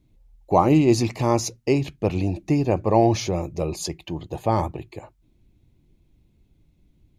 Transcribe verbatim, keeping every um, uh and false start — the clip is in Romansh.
Quai es il cas eir per l'intera brandscha dal sectur da fabrica.